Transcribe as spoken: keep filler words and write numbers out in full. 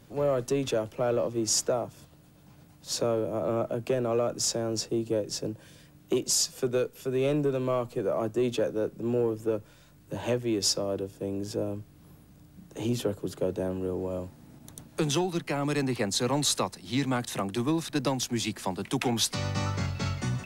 Where I D J, I play a lot of his stuff. So, uh, again, I like the sounds he gets, and it's for the for the end of the market that I D J, the, the more of the, the heavier side of things, um, his records go down real well. Een zolderkamer in de Gentse Randstad. Hier maakt Frank de Wulf de dansmuziek van de toekomst.